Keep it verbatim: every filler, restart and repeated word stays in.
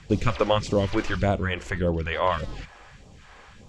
cut the monster off with your bat ray and figure out where they are.